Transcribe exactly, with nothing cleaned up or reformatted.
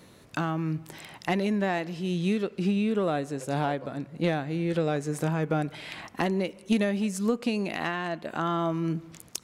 Um, and in that, he util he utilizes the high bun. Yeah, he utilizes the high bun, and you know he's looking at um,